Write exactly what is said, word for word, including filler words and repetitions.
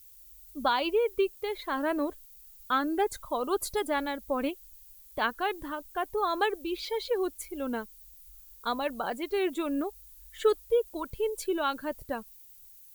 বাইরের দিকটা সারানোর আন্দাজ খরচটা জানার পরে টাকার ধাক্কা তো আমার বিশ্বাসই হচ্ছিল না! আমার বাজেটের জন্য সত্যিই কঠিন ছিল আঘাতটা।